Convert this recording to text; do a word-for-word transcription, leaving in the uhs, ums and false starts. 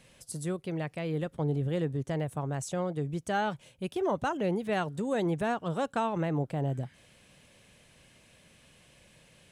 Studio, Kim Lacaille est là pour nous livrer le bulletin d'information de huit heures. Et Kim, on parle d'un hiver doux, un hiver record même au Canada.